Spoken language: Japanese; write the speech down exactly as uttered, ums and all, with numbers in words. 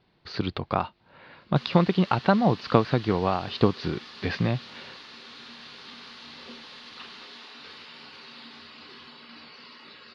するとか、まあ、基本的に頭を使う作業は一つですね。